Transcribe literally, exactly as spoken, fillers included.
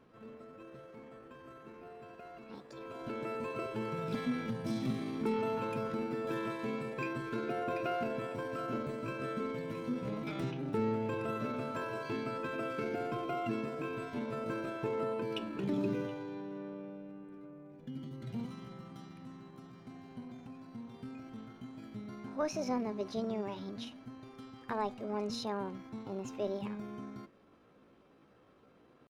Horses on the Virginia range are like the ones shown in this video.